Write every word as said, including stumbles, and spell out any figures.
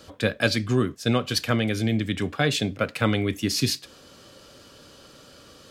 as a group. So not just coming as an individual patient, but coming with the assist.